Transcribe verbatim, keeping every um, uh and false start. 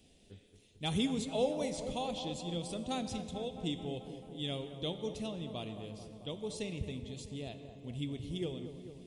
Now, he was always cautious. You know, sometimes he told people, you know, don't go tell anybody this. Don't go say anything just yet when he would heal and